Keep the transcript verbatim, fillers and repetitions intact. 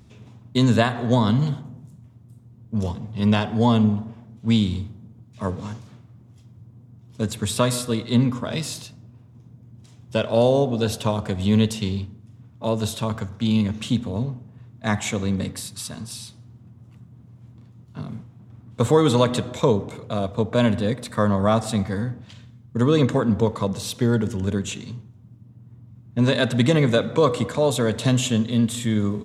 In that one, one. In that one, we are one. That's precisely in Christ that all this talk of unity, all this talk of being a people actually makes sense. Um, before he was elected Pope, uh, Pope Benedict, Cardinal Ratzinger, wrote a really important book called The Spirit of the Liturgy. And the, at the beginning of that book, he calls our attention into